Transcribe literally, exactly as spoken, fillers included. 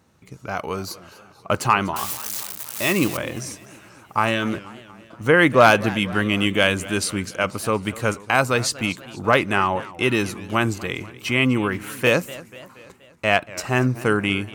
that was a time off. Anyways, I am very glad to be bringing you guys this week's episode because as I speak right now, it is Wednesday, January fifth at ten thirty